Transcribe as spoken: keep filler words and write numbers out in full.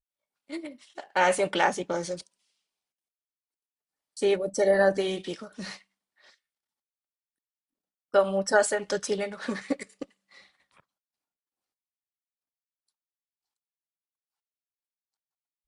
Ah, sí, un clásico eso. Sí, pues chileno típico, con mucho acento chileno.